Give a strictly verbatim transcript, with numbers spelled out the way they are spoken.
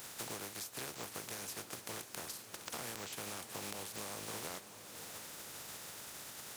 го регистрират в агенцията по лекарства. Там имаше една фамозна друга,